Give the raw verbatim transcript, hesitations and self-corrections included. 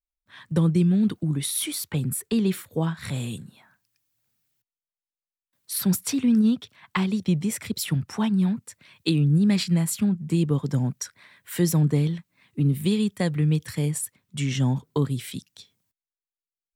dans des mondes où le suspense et l'effroi règnent. Son style unique allie des descriptions poignantes et une imagination débordante, faisant d'elle une véritable maîtresse du genre horrifique.